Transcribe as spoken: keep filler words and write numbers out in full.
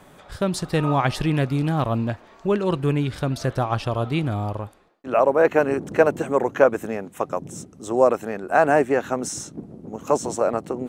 خمسة وعشرين دينارا والأردني خمسة عشر دينار. العربية كانت كانت تحمل ركاب اثنين فقط، زوار اثنين، الآن هاي فيها خمس، مخصصة أنها